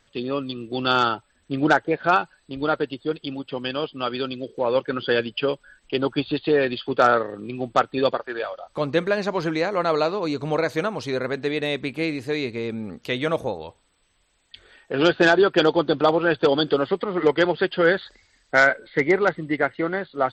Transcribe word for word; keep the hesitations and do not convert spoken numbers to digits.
tenido ninguna ninguna queja, ninguna petición y mucho menos no ha habido ningún jugador que nos haya dicho que no quisiese disputar ningún partido a partir de ahora. ¿Contemplan esa posibilidad? ¿Lo han hablado? Oye, ¿cómo reaccionamos si de repente viene Piqué y dice, oye, que, que yo no juego? Es un escenario que no contemplamos en este momento. Nosotros lo que hemos hecho es uh, seguir las indicaciones, las